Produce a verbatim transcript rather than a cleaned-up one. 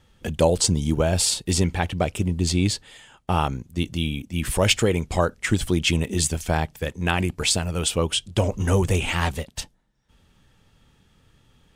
adults in the U S is impacted by kidney disease. Um, the, the, the frustrating part, truthfully, Gina, is the fact that ninety percent of those folks don't know they have it.